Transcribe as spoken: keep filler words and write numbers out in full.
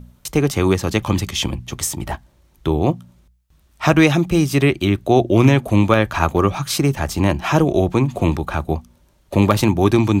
해시태그 제우의 서재 검색해 주시면 좋겠습니다. 또 하루에 한 페이지를 읽고 오늘 공부할 각오를 확실히 다지는 하루 오 분 공부 각오. 공부하시는 모든 분들